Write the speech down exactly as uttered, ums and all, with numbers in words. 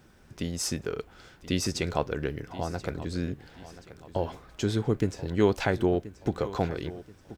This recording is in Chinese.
第一次的第一次监考的人员的话，那可能就是哦，就是会变成又太多不可控的因